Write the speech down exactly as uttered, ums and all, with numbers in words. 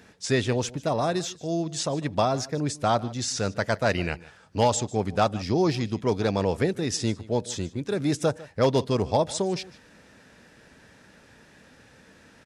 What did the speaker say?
sejam hospitalares ou de saúde básica no estado de Santa Catarina. Nosso convidado de hoje do programa noventa e cinco ponto cinco Entrevista é o doutor Robson